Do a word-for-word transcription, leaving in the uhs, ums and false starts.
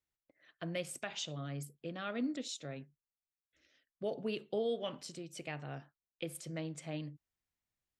and they specialise in our industry. What we all want to do together is to maintain